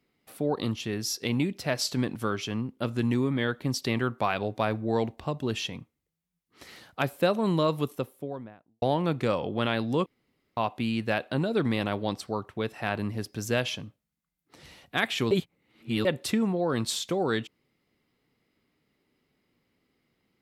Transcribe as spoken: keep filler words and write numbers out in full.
four inches, a New Testament version of the New American Standard Bible by World Publishing. I fell in love with the format long ago when I looked at a copy that another man I once worked with had in his possession. Actually, he had two more in storage.